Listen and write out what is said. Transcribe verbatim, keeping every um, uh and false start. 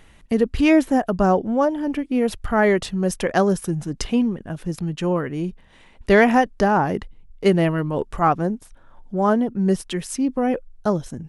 It appears that about one hundred years prior to Mister Ellison's attainment of his majority, there had died, in a remote province, one Mister Seabright Ellison.